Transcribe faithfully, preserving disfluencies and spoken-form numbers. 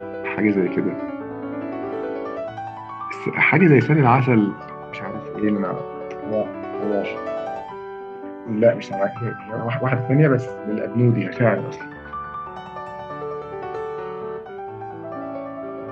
حاجة زي كده. بس حاجة زي لسان العسل، مش عارف ايه ما هو هو لا مش سامعك، هي هي واحد- واحدة ثانية بس للأبنودي، هي شاعر أصلا.